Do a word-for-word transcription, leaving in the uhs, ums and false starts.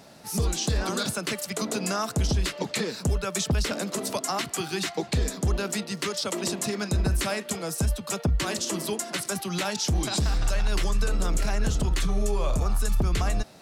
Null Sterne. Du rappst einen Text wie gute Nachgeschichten. Okay. Oder wie Sprecher in kurz vor acht berichten. Okay. Oder wie die wirtschaftlichen Themen in der Zeitung. Als wärst du grad im Beichtstuhl, so als wärst du leicht schwul. Deine Runden haben keine Struktur und sind für meine